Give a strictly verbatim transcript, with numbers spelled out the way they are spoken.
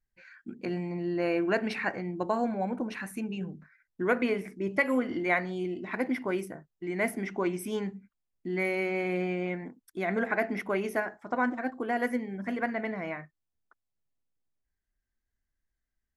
ان الولاد مش ح... ان باباهم ومامتهم مش حاسين بيهم. الولاد بي- بيتجهوا ل- يعني لحاجات مش كويسه، لناس مش كويسين، ل... يعملوا حاجات مش كويسه. فطبعا دي حاجات كلها لازم نخلي بالنا منها يعني.